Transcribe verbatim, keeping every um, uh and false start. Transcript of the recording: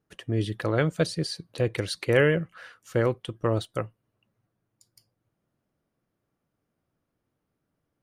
With musical emphasis, Decker's career failed to prosper.